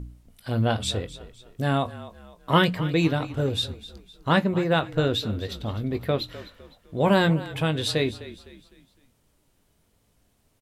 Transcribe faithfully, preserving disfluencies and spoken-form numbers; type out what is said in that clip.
And that's it. Now, I can be that person. I can be that person this time, because what I'm trying to say is,